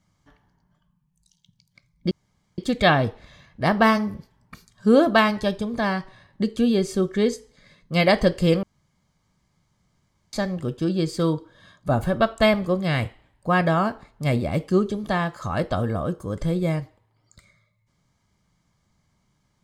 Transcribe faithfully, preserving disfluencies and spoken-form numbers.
Đức Chúa Trời đã ban hứa ban cho chúng ta Đức Chúa Giêsu Christ. Ngài đã thực hiện sanh của Chúa Giêsu và phép báp têm của Ngài. Qua đó, Ngài giải cứu chúng ta khỏi tội lỗi của thế gian.